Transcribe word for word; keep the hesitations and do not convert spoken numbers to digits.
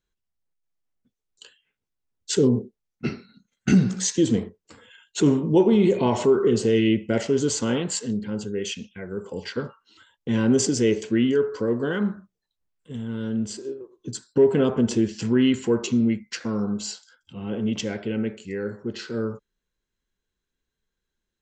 So, excuse me. So what we offer is a Bachelor's of Science in Conservation Agriculture. And this is a three-year program. And it's broken up into three fourteen-week terms uh, in each academic year, which are